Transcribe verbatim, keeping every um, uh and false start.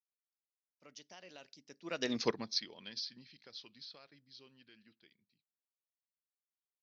Progettare l'architettura dell'informazione significa soddisfare i bisogni degli utenti.